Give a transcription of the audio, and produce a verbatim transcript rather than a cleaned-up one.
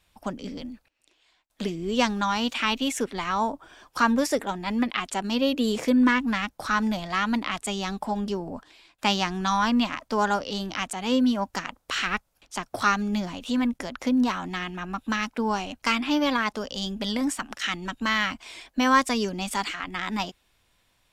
คนอื่นหรืออย่างน้อยท้ายที่สุดแล้วความรู้สึกเหล่านั้นมันอาจจะไม่ได้ดีขึ้นมากนักความเหนื่อยล้ามันอาจจะยังคงอยู่แต่อย่างน้อยเนี่ยตัวเราเองอาจจะได้มีโอกาสพักจากความเหนื่อยที่มันเกิดขึ้นยาวนานมามากๆด้วยการให้เวลาตัวเองเป็นเรื่องสำคัญมากๆไม่ว่าจะอยู่ในสถานะไหน